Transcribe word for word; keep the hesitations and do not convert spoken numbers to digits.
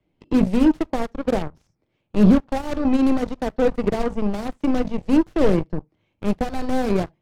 e vinte e quatro graus. Em Rio Claro, mínima de quatorze graus e máxima de vinte e oito. Em Cananéia,